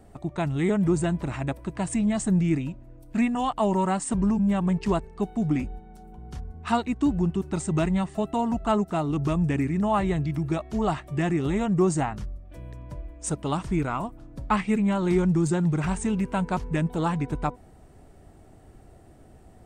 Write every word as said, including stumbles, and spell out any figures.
lakukan Leon Dozan terhadap kekasihnya sendiri, Rino Aurora, sebelumnya mencuat ke publik. Hal itu buntut tersebarnya foto luka-luka lebam dari Rinoa yang diduga ulah dari Leon Dozan. Setelah viral, akhirnya Leon Dozan berhasil ditangkap dan telah ditetapkan